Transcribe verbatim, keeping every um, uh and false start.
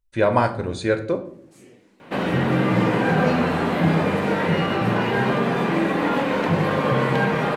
Fui a Macro, ¿cierto?